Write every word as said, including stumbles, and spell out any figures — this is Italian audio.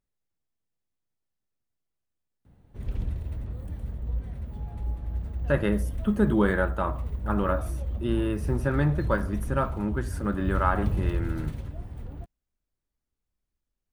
Sai che s- tutte e due in realtà. Allora, s- essenzialmente qua in Svizzera comunque ci sono degli orari che, mh,